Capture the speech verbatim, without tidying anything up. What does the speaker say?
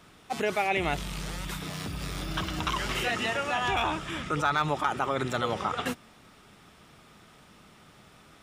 Berapa kali mas? Rencana muka, takut rencana muka.